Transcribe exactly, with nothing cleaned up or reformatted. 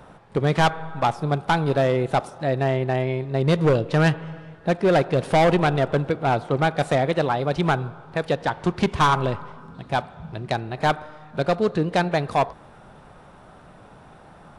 ถูกไหมครับบัสมันตั้งอยู่ในในในในเน็ตเวิร์กใช่ไหมถ้าเกิดอะไรเกิดฟอลที่มันเนี่ยเป็นส่วนมากกระแสก็จะไหลมาที่มันแทบจะจากทุกทิศทางเลยนะครับเหมือนกันนะครับแล้วก็พูดถึงการแบ่งขอบ